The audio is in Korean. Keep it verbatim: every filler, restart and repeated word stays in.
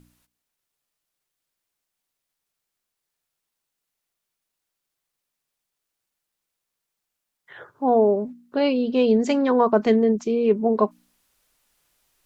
어, 왜 이게 인생 영화가 됐는지 뭔가